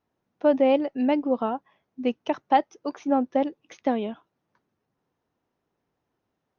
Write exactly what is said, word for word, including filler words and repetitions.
Podhale Magura des Carpates occidentales extérieures.